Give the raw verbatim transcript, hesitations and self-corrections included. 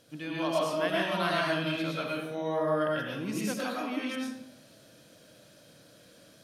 I'm doing well. So Manuel and I have known each other for at least a couple of years.